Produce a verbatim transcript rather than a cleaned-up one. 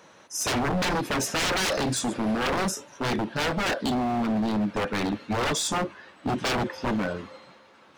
Según manifestaba en sus memorias, fue educada en un ambiente religioso y tradicional.